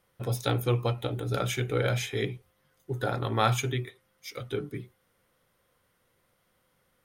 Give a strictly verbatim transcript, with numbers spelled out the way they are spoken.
Aztán fölpattant az első tojáshéj, utána a második, s a többi.